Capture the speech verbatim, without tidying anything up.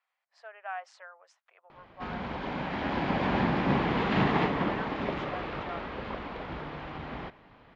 So did I, sir, was the feeble reply.